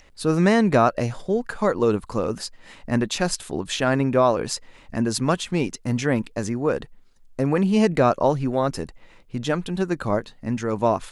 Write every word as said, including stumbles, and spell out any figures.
So the man got a whole cartload of clothes, and a chest full of shining dollars, and as much meat and drink as he would. And when he had got all he wanted, he jumped into the cart and drove off.